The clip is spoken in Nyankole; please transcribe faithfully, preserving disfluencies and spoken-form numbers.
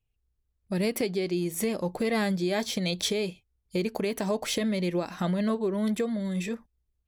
Oretegyerize oku erangi ya kinekye erikureetaho okushemererwa hamwe n'oburungi omu nju?